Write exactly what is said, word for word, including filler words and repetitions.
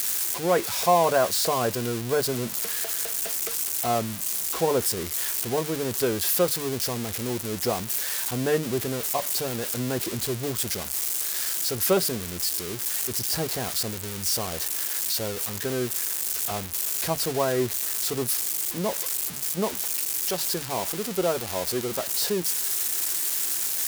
great hard outside and a resonant um, quality. So what we're going to do is, first of all, we're going to try and make an ordinary drum, and then we're going to upturn it and make it into a water drum. So the first thing we need to do is to take out some of the inside. So I'm going to um, cut away, sort of, not, not just in half, a little bit over half, so we've got about two,